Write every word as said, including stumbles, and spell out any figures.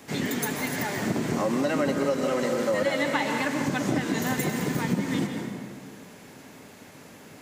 ഒന്നര മണിക്കൂർ ഒന്നര മണിക്കൂർ